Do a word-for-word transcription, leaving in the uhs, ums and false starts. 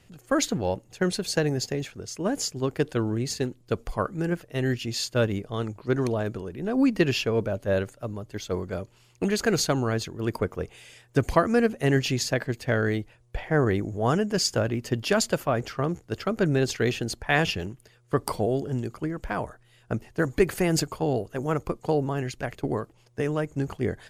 First of all, in terms of setting the stage for this, let's look at the recent Department of Energy study on grid reliability. Now, we did a show about that a month or so ago. I'm just going to summarize it really quickly. Department of Energy Secretary Perry wanted the study to justify Trump, the Trump administration's passion for coal and nuclear power. Um, they're big fans of coal. They want to put coal miners back to work. They like nuclear.